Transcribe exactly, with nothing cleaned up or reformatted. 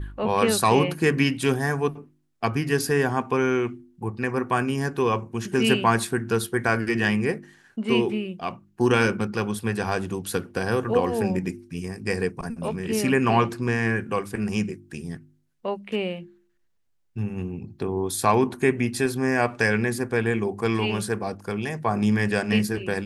और okay okay. South के बीच जो है वो, अभी जैसे यहाँ पर घुटने भर पानी है, तो अब मुश्किल जी से पांच फीट दस फीट आगे जाएंगे जी तो जी। अब पूरा मतलब उसमें जहाज डूब सकता है, और ओ। डॉल्फिन भी दिखती हैं गहरे पानी में, ओके इसीलिए ओके। नॉर्थ में डॉल्फिन नहीं दिखती हैं। ओके। हम्म तो साउथ के बीचेस में आप तैरने से पहले लोकल लोगों जी से बात कर लें, पानी में जी जाने से जी। पहले